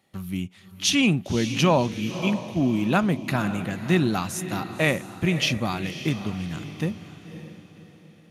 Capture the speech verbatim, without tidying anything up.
cinque giochi in cui la meccanica dell'asta è principale e dominante.